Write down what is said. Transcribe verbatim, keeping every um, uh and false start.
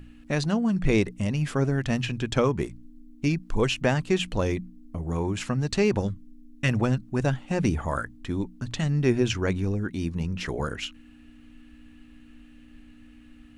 As no one paid any further attention to Toby, he pushed back his plate, arose from the table, and went with a heavy heart to attend to his regular evening chores.